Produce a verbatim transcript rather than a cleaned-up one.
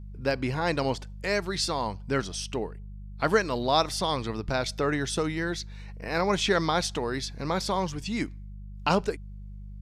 that behind almost every song, there's a story. I've written a lot of songs over the past thirty or so years, and I want to share my stories and my songs with you. I hope that